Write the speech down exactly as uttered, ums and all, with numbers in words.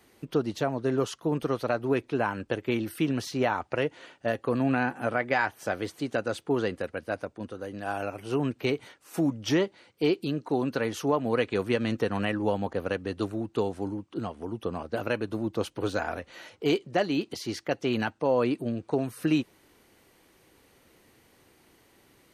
diciamo dello scontro tra due clan, perché il film si apre eh, con una ragazza vestita da sposa interpretata appunto da Inna Arzun che fugge e incontra il suo amore, che ovviamente non è l'uomo che avrebbe dovuto voluto no voluto no avrebbe dovuto sposare, e da lì si scatena poi un conflitto